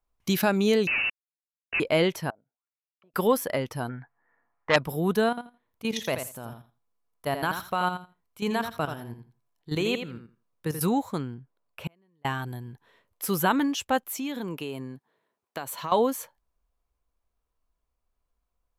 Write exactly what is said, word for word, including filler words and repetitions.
die Familie, die Eltern, die Großeltern, der Bruder, die Schwester, der Nachbar, die Nachbarin, leben, besuchen, kennenlernen, zusammen spazieren gehen, das Haus,